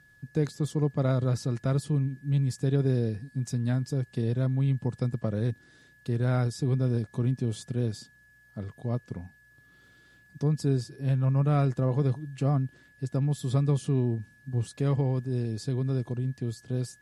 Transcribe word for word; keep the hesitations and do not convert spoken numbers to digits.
un texto solo para resaltar su ministerio de enseñanza que era muy importante para él, que era segunda de Corintios tres al cuatro. Entonces, en honor al trabajo de John, estamos usando su bosquejo de segunda de Corintios tres